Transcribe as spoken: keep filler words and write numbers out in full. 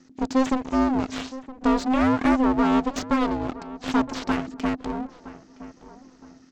It is an illness. There's no other way of explaining it, said the staff captain.